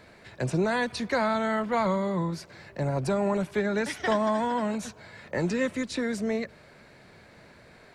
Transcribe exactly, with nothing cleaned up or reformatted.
And tonight you got a rose, and I don't want to feel its thorns. And if you choose me,